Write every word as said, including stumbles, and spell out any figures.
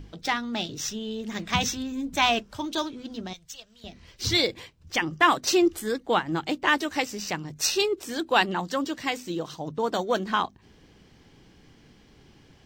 张美馨，很开心在空中与你们见面。是。讲到亲子馆呢，哎，大家就开始想了，亲子馆脑中就开始有好多的问号。